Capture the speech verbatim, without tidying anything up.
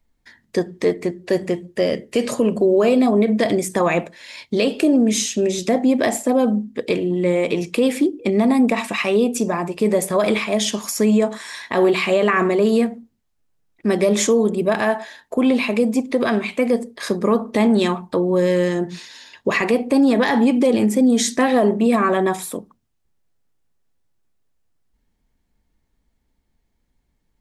تت تت تت تدخل جوانا ونبدأ نستوعبها. لكن مش مش ده بيبقى السبب ال- الكافي ان انا انجح في حياتي بعد كده، سواء الحياة الشخصية او الحياة العملية، مجال شغلي بقى. كل الحاجات دي بتبقى محتاجة خبرات تانية و... وحاجات تانية بقى بيبدأ الإنسان يشتغل بيها على نفسه.